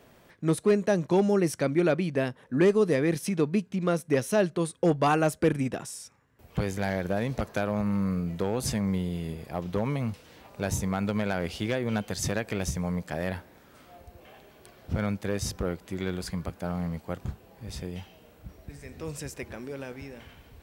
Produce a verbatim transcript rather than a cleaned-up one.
Nos cuentan cómo les cambió la vida luego de haber sido víctimas de asaltos o balas perdidas. Pues la verdad impactaron dos en mi abdomen, lastimándome la vejiga, y una tercera que lastimó mi cadera. Fueron tres proyectiles los que impactaron en mi cuerpo ese día. Desde entonces te cambió la vida.